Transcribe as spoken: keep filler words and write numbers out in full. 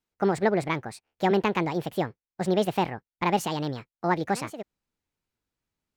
como os glóbulos brancos, que aumentan cando hai infección, os niveis de ferro, para ver se hai anemia, ou a glicosa.